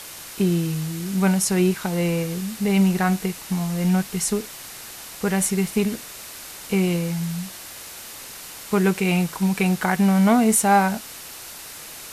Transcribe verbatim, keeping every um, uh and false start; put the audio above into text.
Y bueno, soy hija de, de emigrantes como del norte-sur, por así decirlo. Eh, por lo que como que encarno, ¿no? Esa,